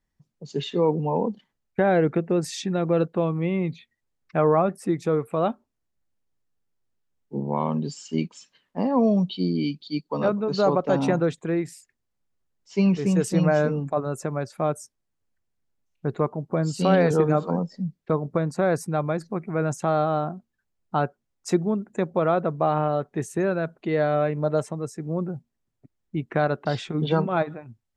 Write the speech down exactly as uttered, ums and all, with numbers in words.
Assistiu alguma outra? Cara, o que eu tô assistindo agora atualmente é o Round Six, já ouviu falar? O Round Six. É um que, que quando É a o do- da pessoa Batatinha tá. dois três. Sim, Esse sim, assim, sim, mais, sim. falando assim é mais fácil. Eu tô acompanhando só Sim, eu já essa, ouvi ainda, falar assim. tô acompanhando só essa, ainda mais porque vai lançar a segunda temporada barra terceira, né? Porque é a emendação da segunda. E, cara, tá show Já, demais, né?